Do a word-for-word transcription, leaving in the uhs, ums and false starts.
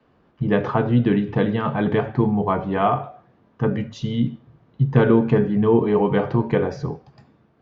Il a traduit de l'italien Alberto Moravia, Tabucchi, Italo Calvino et Roberto Calasso.